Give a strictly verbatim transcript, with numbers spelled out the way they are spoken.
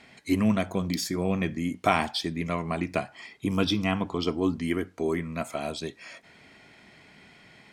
in una condizione di pace, di normalità. Immaginiamo cosa vuol dire poi in una fase